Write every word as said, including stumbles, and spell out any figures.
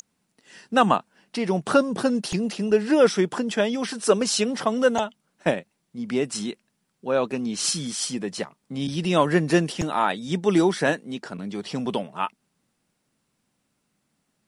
那么这种喷喷停停的热水喷泉又是怎么形成的呢？嘿，你别急，我要跟你细细的讲，你一定要认真听啊，一不留神你可能就听不懂了。